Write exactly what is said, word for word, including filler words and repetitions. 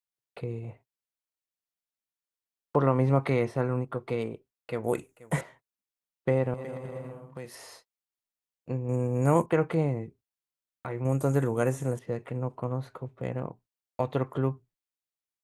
que por lo mismo que es al único que que voy. Pero, pues, mm, no, creo que hay un montón de lugares en la ciudad que no conozco, pero otro club